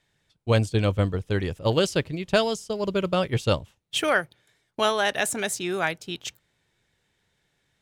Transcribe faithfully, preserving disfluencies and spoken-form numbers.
Wednesday, November thirtieth. Alyssa, can you tell us a little bit about yourself? Sure. Well, at S M S U, I teach